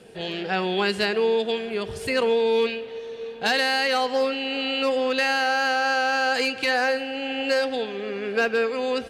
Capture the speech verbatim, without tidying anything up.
هم أو وزنوهم يخسرون ألا يظن أولئك أنهم مبعوثون